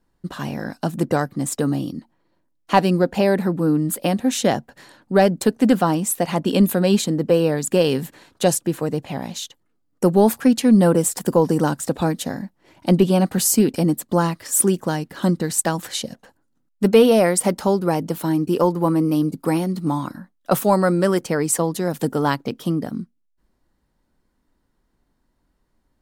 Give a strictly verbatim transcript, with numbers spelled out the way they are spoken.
Empire of the Darkness Domain. Having repaired her wounds and her ship, Red took the device that had the information the Bayers gave just before they perished. The wolf creature noticed the Goldilocks' departure and began a pursuit in its black, sleek-like hunter stealth ship. The Bayers had told Red to find the old woman named Grand Mar, a former military soldier of the Galactic Kingdom.